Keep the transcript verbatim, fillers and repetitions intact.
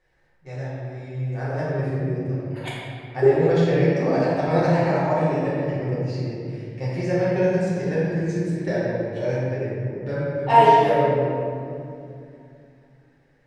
يا لهوي على القلب اللي في البيضة. انا يوم ما اشتريته انا طب انا اضحك على حوار الاقلام اللي كان بيوديش ده. كان في زمان كده نفس الاقلام بتنزل ست الوان، مش عارف ب- قدام بوش أيوه. قوي.